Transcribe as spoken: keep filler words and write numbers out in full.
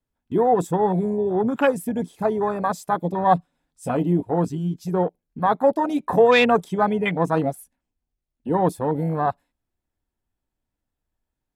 両将軍をお迎えする機会を得ましたことは、在留邦寺一同、誠に光栄の極みでございます。両将軍は、